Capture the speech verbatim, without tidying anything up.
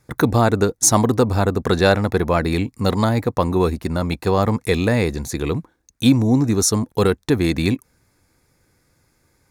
വിക് ഭാരത്, സമൃദ്ധ ഭാരത് പ്രചാരണ പരിപാടിയിൽ നിർണായക പങ്ക് വഹിക്കുന്ന മിക്കവാറും എല്ലാ ഏജൻസികളും ഈ മൂന്ന് ദിവസം ഒരൊറ്റ വേദിയിൽ